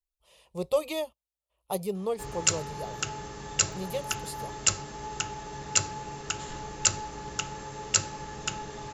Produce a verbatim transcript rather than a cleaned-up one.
В итоге один ноль в пользу одеяла. Неделю спустя.